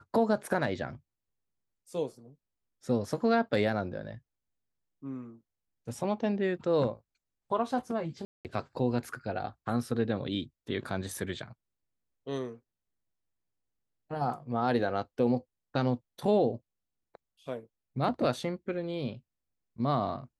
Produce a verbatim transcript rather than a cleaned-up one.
こがつかないじゃん。そうですね。そう、そこがやっぱ嫌なんだよね。うん。その点で言うと、ポロシャツはいちまい格好がつくから半袖でもいいっていう感じするじゃん。うん。だから、まあありだなって思ったのと、はい。まああとはシンプルに、まあ、